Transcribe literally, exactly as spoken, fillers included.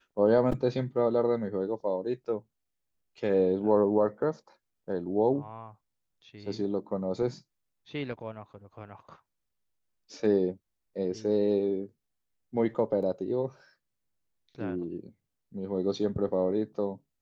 Obviamente siempre voy a hablar de mi juego favorito, que es World of Warcraft, el WoW. Ah, No sé sí, si lo conoces. sí, lo conozco, lo conozco. Sí, Sí, ese muy cooperativo claro. y mi juego siempre favorito.